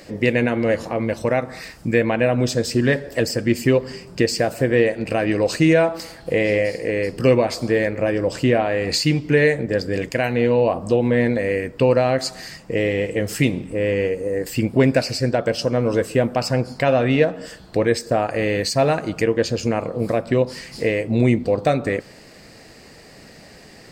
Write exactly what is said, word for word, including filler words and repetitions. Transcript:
Vienen a mejorar de manera muy sensible el servicio que se hace de radiología, eh, eh, pruebas de radiología eh, simple, desde el cráneo, abdomen, eh, tórax, eh, en fin, eh, cincuenta, sesenta personas nos decían pasan cada día por esta eh, sala y creo que ese es una, un ratio eh, muy importante.